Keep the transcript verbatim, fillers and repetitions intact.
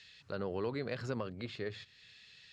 לנוירולוגים איך זה מרגיש שיש